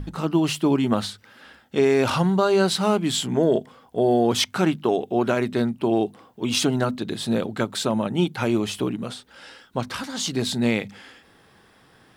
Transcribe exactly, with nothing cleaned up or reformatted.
稼働しております。えー、販売やサービスもしっかりと代理店と一緒になってですね、お客様に対応しております。まあ、ただしですね、